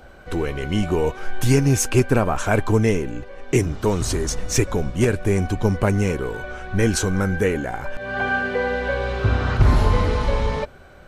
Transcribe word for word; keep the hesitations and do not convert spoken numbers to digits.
Tu enemigo tienes que trabajar con él. Entonces se convierte en tu compañero. Nelson Mandela.